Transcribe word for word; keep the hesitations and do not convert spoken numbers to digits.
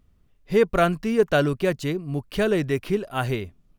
हे प्रांतीय तालुक्याचे मुख्यालय देखील आहे.